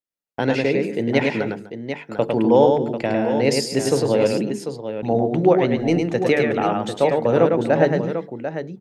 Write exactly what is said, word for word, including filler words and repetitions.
أنا شايف إن إحنا كطلاب وكناس لسه صغيرين، موضوع إن أنت تعمل على مستوى القاهرة كلها دي